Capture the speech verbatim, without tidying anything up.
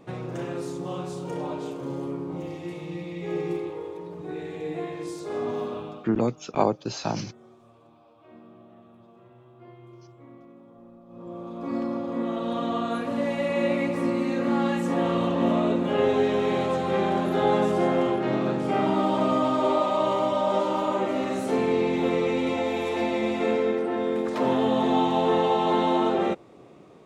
Blots out the sun.